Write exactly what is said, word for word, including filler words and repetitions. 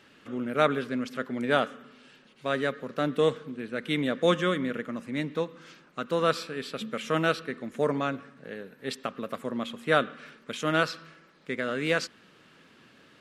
vulnerables de nuestra comunidad. Vaya, por tanto, desde aquí mi apoyo y mi reconocimiento a todas esas personas que conforman eh, esta plataforma social, personas que cada día